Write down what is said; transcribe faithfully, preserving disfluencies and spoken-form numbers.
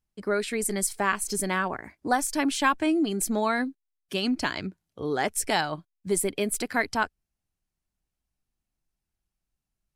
groceries in as fast as an hour. Less time shopping means more game time. Let's go. Visit instacart dot com.